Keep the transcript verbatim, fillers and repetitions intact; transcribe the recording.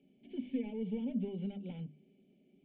To say I was one of those in Atlanta.